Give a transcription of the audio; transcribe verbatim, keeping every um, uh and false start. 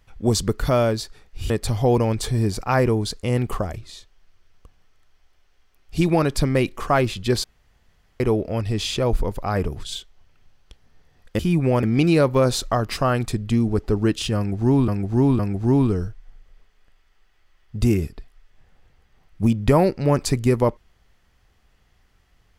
was because he had to hold on to his idols in Christ. He wanted to make Christ just an idol on his shelf of idols. And he wanted, many of us are trying to do what the rich young ruler, ruler, ruler did. We don't want to give up